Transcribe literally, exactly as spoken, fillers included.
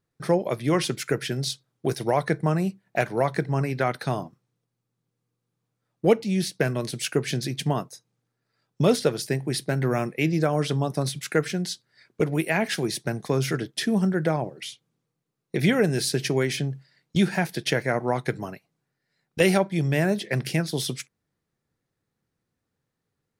Control of your subscriptions with Rocket Money at rocket money dot com. What do you spend on subscriptions each month? Most of us think we spend around eighty dollars a month on subscriptions, but we actually spend closer to two hundred dollars. If you're in this situation, you have to check out Rocket Money. They help you manage and cancel subscriptions